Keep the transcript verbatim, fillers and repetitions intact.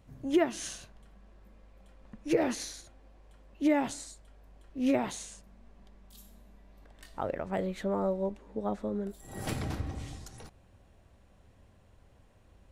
Yes! Yes! Yes! Yes! Ok, não faz isso mal o Rafa, mano.